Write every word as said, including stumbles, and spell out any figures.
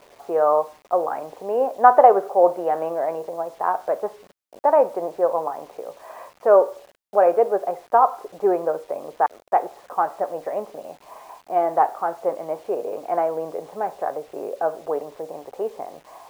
feel aligned to me. Not that I was cold DMing or anything like that, but just that I didn't feel aligned to. So what I did was I stopped doing those things that, that just constantly drained me and that constant initiating. And I leaned into my strategy of waiting for the invitation.